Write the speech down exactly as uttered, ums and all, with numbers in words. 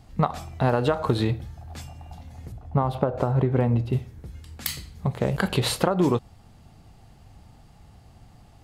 No, era già così. No, aspetta, riprenditi. Ok. Cacchio, è straduro.